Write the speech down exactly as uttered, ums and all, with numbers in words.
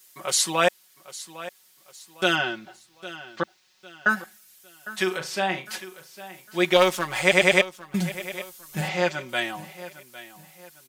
a slave, a slave, a slave, son, son, to a saint. We go from heaven to heaven bound.